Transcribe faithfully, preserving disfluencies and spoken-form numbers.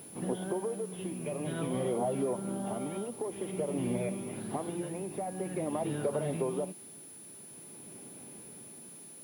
उसको भी तो ठीक करने की मेरे भाइयों हमें ही कोशिश करनी है। हम ये नहीं चाहते कि हमारी कब्रें दोज़ख